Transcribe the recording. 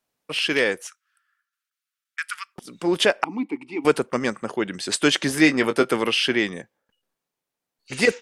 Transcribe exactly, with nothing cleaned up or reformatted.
расширяется. Это вот получа а мы-то где в этот момент находимся с точки зрения вот этого расширения? Где